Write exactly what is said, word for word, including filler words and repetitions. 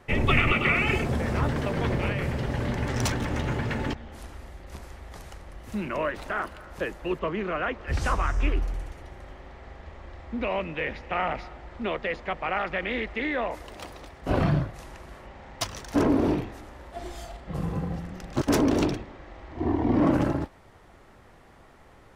¿Para matar? No está. El puto Birra Light estaba aquí. ¿Dónde estás? No te escaparás de mí, tío.